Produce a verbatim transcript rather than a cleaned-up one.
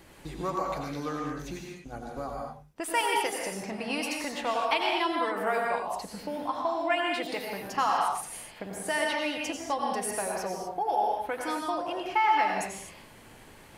The robot can then learn your future that as well. The same system can be used to control any number of robots to perform a whole range of different tasks, from surgery to bomb disposal, or, for example, in care homes.